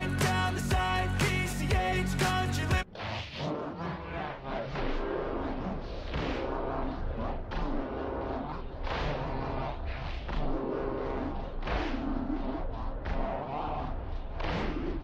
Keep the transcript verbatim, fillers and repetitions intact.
Down the side, P C H country living.